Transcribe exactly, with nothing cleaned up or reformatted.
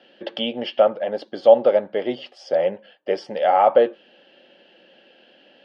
wird Gegenstand eines besonderen Berichts sein, dessen Erarbeitung